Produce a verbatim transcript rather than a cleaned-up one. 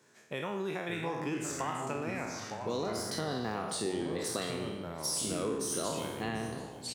They don't really have any more good spots to land. Well, let's turn now to explaining snow itself and